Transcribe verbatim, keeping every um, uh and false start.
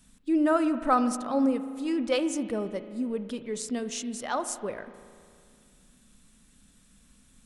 You know you promised only a few days ago that you would get your snowshoes elsewhere.